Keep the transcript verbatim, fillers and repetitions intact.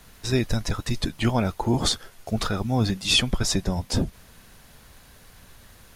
est interdite durant la course, contrairement aux éditions précédentes.